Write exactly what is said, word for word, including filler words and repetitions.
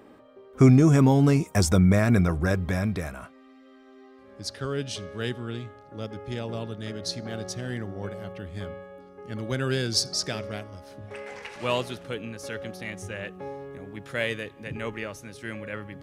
who knew him only as the man in the red bandana. His courage and bravery led the P L L to name its humanitarian award after him. And the winner is Scott Ratliff. Wells was put in the circumstance that, you know, we pray that, that nobody else in this room would ever be